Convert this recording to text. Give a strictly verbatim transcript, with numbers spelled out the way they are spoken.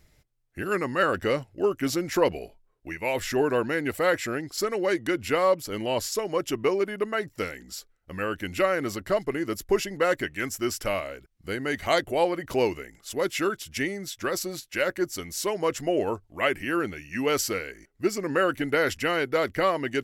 Here in America, work is in trouble. We've offshored our manufacturing, sent away good jobs, and lost so much ability to make things. American Giant is a company that's pushing back against this tide. They make high-quality clothing, sweatshirts, jeans, dresses, jackets, and so much more right here in the U S A. Visit American Giant dot com and get